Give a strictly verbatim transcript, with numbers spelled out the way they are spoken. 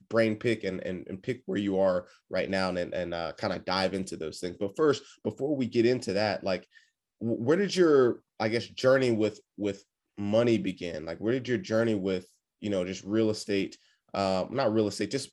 brain pick and, and, and pick where you are right now and, and uh, kind of dive into those things. But first, before we get into that, like, where did your, I guess, journey with, with money begin? Like, where did your journey with, you know, just real estate, uh, not real estate, just